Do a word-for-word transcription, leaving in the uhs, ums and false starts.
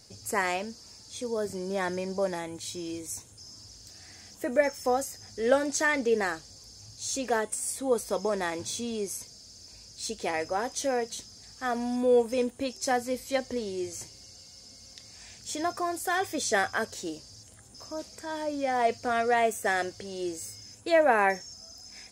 time she was yam bun and cheese. For breakfast, lunch and dinner, she got sauce bun and cheese. She can go to church and moving pictures if you please. She no count saltfish and ackee, cut her pan rice and peas. Here are